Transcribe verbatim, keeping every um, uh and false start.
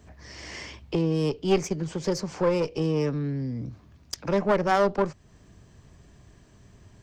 Eh, y el, el suceso fue eh, resguardado por